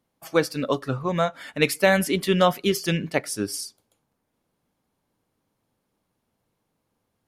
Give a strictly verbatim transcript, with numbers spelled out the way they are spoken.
southwestern Oklahoma and extends into northeastern Texas.